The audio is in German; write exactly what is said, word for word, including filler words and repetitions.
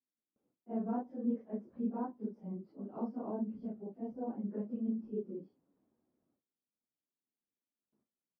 Er war zunächst als Privatdozent und außerordentlicher Professor in Göttingen tätig.